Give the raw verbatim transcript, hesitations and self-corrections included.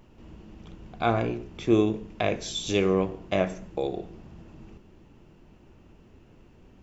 I two X zero F O